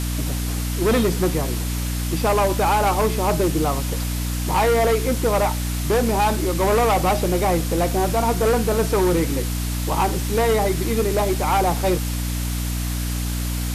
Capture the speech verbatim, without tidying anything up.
ولي اسمه جاري إن شاء الله تعالى هوش هذا يبلغته معايا لي أنت ورا بمهان يقول الله باشا نجاهز لكن هذا هذا لن دلسه ورجلي وعن إسلامه بإذن الله تعالى خير